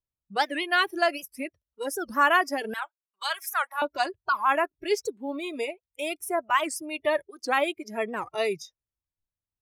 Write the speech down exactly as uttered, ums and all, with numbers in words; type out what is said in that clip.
बद्रीनाथ लग स्थित वसुधारा झरना बर्फसँ ढँकल पहाड़क पृष्ठभूमिमे एक सए बाइस मीटर ऊँचाईक झरना अछि।